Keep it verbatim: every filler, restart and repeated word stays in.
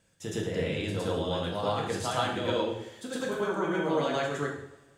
Today until one o'clock, it's time to go to the Quiver River Electric